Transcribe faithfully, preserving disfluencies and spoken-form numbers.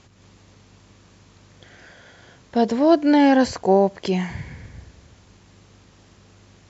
подводные раскопки